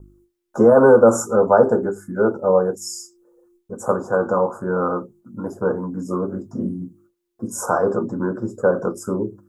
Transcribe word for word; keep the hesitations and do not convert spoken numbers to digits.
gerne das äh, weitergeführt, aber jetzt, jetzt habe ich halt auch für nicht mehr irgendwie so wirklich die, die Zeit und die Möglichkeit dazu.